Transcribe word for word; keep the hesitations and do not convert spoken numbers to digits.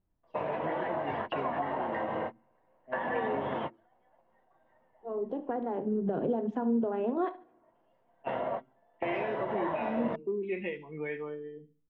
Sáng nay làm việc chiều thì em Ừ, chắc phải làm đợi làm xong đồ án á. à, thế có khi bà Ừ. cứ liên hệ mọi người rồi